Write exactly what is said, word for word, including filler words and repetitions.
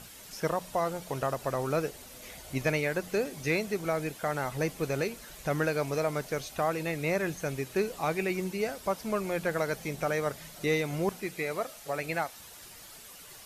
சிறப்பாக கொண்டாடப்பட உள்ளது. இதனையடுத்து ஜெயந்தி விழாவிற்கான அழைப்புதலை தமிழக முதலமைச்சர் ஸ்டாலினை நேரில் சந்தித்து அகில இந்திய பசுமை முன்னேற்ற கழகத்தின் தலைவர் ஏ எம் மூர்த்தி தேவர் வழங்கினார்.